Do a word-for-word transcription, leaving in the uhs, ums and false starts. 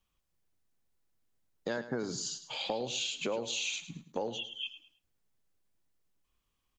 Yeah, because Hulsh, Jolsh, Bolsh.